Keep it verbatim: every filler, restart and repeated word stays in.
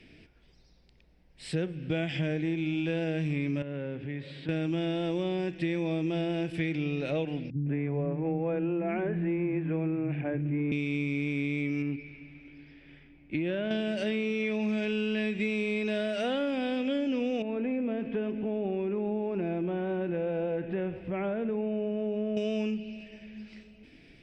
سبح لله ما في السماوات وما في الأرض وهو العزيز الحكيم يا أيها الذين آمنوا لم تقولون ما لا تفعلون